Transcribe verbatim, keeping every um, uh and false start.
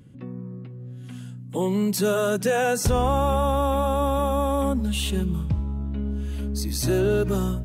Unter der Sonne schimmern sie silber